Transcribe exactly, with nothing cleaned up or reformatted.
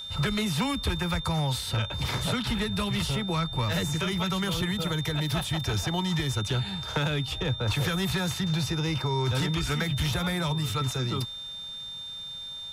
de mes hôtes de vacances. Ceux qui viennent dormir chez moi, quoi. Eh, Cédric va dormir chez lui, tu vas le calmer tout de suite. C'est mon idée, ça tient. Okay, ouais. Tu fais renifler un slip de Cédric au type, le mec plus jamais il en renifle de sa vie.